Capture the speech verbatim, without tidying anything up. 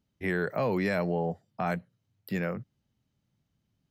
hear, oh, yeah, well, I, you know,